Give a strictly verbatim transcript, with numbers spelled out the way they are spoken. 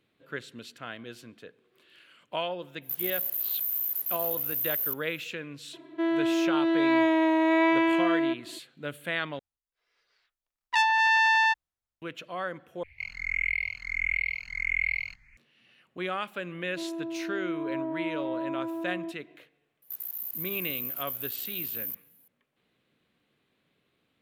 Christmas time, isn't it? All of the gifts, all of the decorations, the shopping, the parties, the family, which are important. We often miss the true and real and authentic meaning of the season.